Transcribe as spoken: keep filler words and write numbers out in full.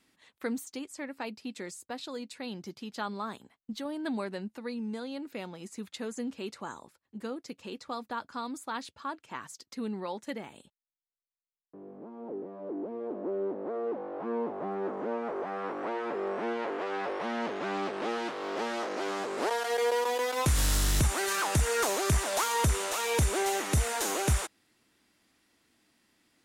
From state-certified teachers specially trained to teach online, join the more than three million families who've chosen K twelve. Go to K twelve dot com slash podcast to enroll today.